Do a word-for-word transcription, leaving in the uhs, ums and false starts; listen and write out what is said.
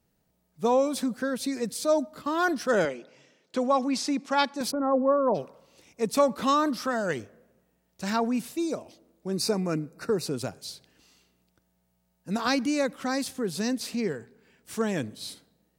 Those who curse you, it's so contrary to what we see practiced in our world. It's so contrary to how we feel when someone curses us. And the idea Christ presents here, friends,